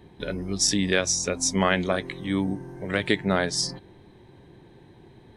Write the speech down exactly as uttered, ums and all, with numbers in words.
and we'll see. Yes, that's mine, like you recognize